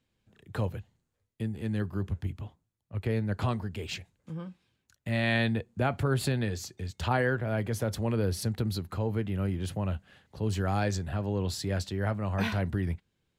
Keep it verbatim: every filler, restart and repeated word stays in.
COVID in, in their group of people, okay, in their congregation. Mm-hmm. And that person is is tired. I guess that's one of the symptoms of COVID. You know, you just want to close your eyes and have a little siesta. You're having a hard time breathing.